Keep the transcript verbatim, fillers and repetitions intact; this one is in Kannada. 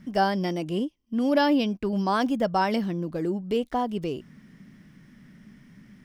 ಗ ನನಗೆ ನೂರ ಎಂಟು ಮಾಗಿದ ಬಾಳೆಹಣ್ಣುಗಳು ಬೇಕಾಗಿವೆ.